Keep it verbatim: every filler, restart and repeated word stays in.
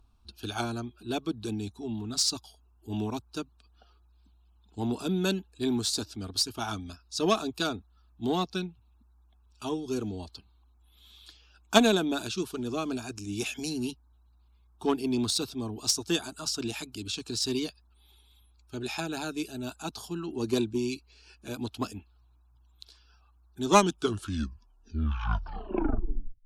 في العالم لابد أن يكون منسق ومرتب ومؤمن للمستثمر بصفة عامة، سواء كان مواطن أو غير مواطن. أنا لما أشوف النظام العدلي يحميني كون إني مستثمر وأستطيع أن أصل لحقي بشكل سريع، فبالحالة هذه أنا أدخل وقلبي مطمئن. نظام التنفيذ